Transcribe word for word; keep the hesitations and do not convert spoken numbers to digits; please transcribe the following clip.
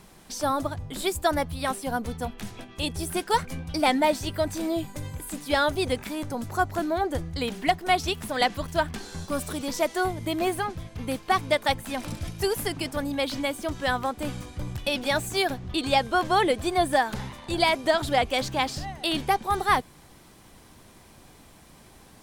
Chambre, juste en appuyant sur un bouton. Et tu sais quoi? La magie continue. Si tu as envie de créer ton propre monde, les blocs magiques sont là pour toi. Construis des châteaux, des maisons, des parcs d'attractions, tout ce que ton imagination peut inventer. Et bien sûr, il y a Bobo le dinosaure. Il adore jouer à cache-cache et il t'apprendra à